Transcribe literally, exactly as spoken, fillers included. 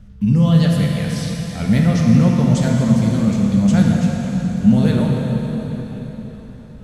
No haya ferias, al menos no como se han conocido en los últimos años. Un modelo